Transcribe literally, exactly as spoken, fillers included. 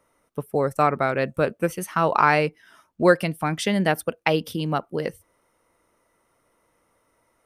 before thought about it, but this is how I work and function, and that's what I came up with.